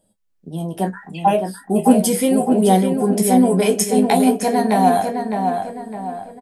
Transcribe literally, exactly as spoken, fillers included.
يعني كان يعني كان وكنت فين وكنت يعني وكنت فين وبقيت فين ايا كان انا